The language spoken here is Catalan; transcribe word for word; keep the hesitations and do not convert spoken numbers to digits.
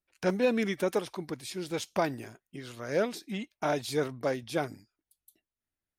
També ha militat a les competicions d'Espanya, Israel i Azerbaidjan.